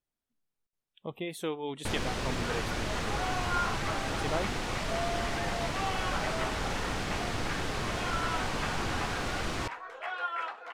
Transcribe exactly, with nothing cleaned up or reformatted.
Okay, so we'll just get back on with the rest of it. Say bye.